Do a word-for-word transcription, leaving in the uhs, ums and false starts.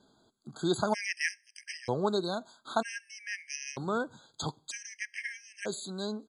그 상황에 대한 영혼에 대한 하나님의 마음을 적절하게 표현할 수 있는